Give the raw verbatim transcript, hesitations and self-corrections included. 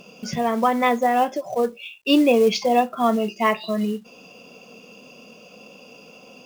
می‌شوم با نظرات خود این نوشته را کامل‌تر کنید.